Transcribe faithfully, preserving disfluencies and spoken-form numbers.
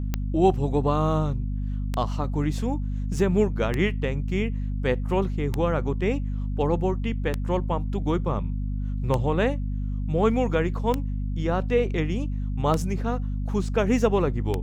অ' ভগৱান, আশা কৰিছোঁ যে মোৰ গাড়ীৰ টেংকিৰ পেট্ৰল শেষ হোৱাৰ আগতেই পৰৱৰ্তী পেট্ৰল পাম্পটো গৈ পাম। নহ'লে মই মোৰ গাড়ীখন ইয়াতেই এৰি মাজনিশা খোজ কাঢ়ি যাব লাগিব।